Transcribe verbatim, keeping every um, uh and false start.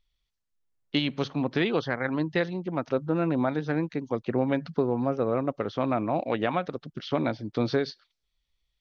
Y pues como te digo, o sea, realmente alguien que maltrata a un animal es alguien que en cualquier momento pues va a maltratar a una persona, ¿no? O ya maltrató personas. Entonces,